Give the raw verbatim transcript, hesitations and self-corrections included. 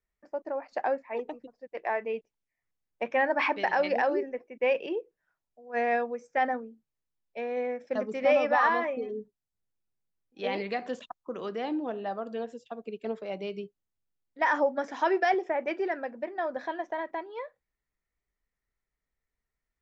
فتره وحشه قوي في حياتي، فتره الاعدادي. لكن انا بحب في قوي قوي الاعدادي. الابتدائي و- والثانوي. إيه، في طب الثانوي الابتدائي بقى بقى عملتي يعني. ايه؟ يعني ايه. رجعت اصحابك القدام ولا برضو نفس اصحابك اللي كانوا في اعدادي؟ لا، هما صحابي بقى اللي في اعدادي لما كبرنا ودخلنا سنه تانية